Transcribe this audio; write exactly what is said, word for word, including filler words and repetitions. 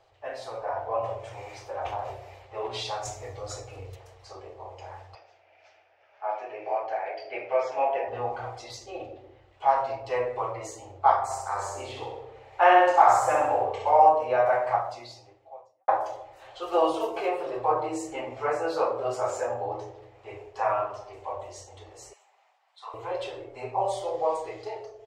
And so that one or two weeks that are alive, they all shut their doors again, so they all died. After they all died, they brought some of the male captives in, packed the dead bodies in bags as usual, and assembled all the other captives in the courtyard. So those who came for the bodies in presence of those assembled, they dumped the bodies into the sea. So virtually, they also watched the dead